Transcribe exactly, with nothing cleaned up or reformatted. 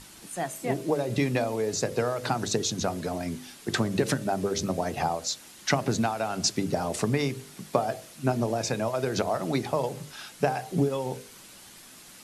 assess. Yeah. What I do know is that there are conversations ongoing between different members in the White House. Trump is not on speed dial for me, but nonetheless, I know others are, and we hope that we'll